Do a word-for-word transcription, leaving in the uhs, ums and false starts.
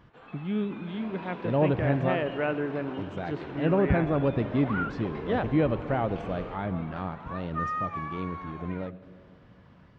You you have to it think ahead on, rather than exactly. just And it all depends on what they give you, too. Yeah. Like if you have a crowd that's like, I'm not playing this fucking game with you, then you're like,